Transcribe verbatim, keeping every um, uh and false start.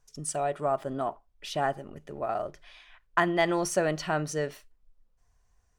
And so I'd rather not share them with the world. And then also in terms of